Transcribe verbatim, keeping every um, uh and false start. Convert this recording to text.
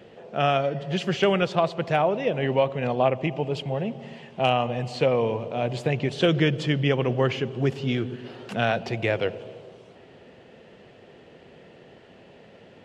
uh, just for showing us hospitality. I know you're welcoming a lot of people this morning. Um, and so uh, just thank you. It's so good to be able to worship with you uh, together.